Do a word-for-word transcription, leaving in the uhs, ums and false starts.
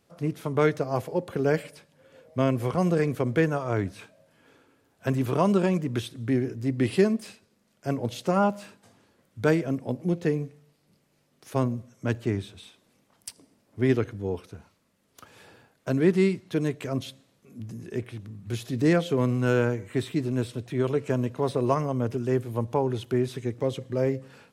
niet van buitenaf opgelegd, maar een verandering van binnenuit. En die verandering die, be, die begint en ontstaat bij een ontmoeting van, met Jezus. Wedergeboorte. En weet je, toen ik aan ik bestudeer zo'n uh, geschiedenis natuurlijk en ik was al langer met het leven van Paulus bezig. Ik was ook blij